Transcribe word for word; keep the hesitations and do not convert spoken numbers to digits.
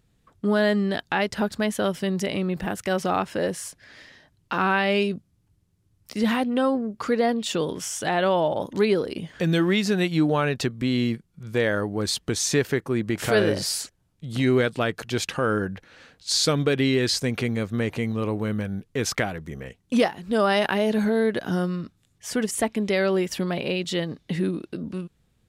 When I talked myself into Amy Pascal's office, I had no credentials at all, really. And the reason that you wanted to be there was specifically because you had like just heard somebody is thinking of making Little Women. It's got to be me. Yeah, no, I, I had heard um, sort of secondarily through my agent who